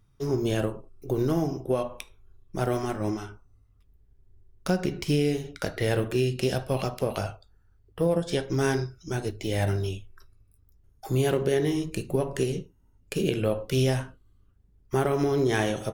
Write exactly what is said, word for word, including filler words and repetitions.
nongo myero gunong gwok marom aroma. Ka gitye ka terogi ki apoka apoka turo cik man ma gityeroni. Myero bene kigwokgi ki i lok piya maromo nyayo